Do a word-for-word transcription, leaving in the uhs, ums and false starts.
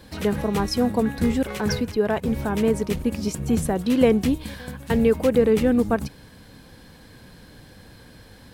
d'informations comme toujours. Ensuite, il y aura une fameuse rubrique justice du lundi. En écho des régions, nous partons